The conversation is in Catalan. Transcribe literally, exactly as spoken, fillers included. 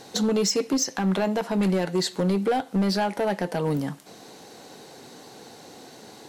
Els municipis amb renda familiar disponible més alta de Catalunya.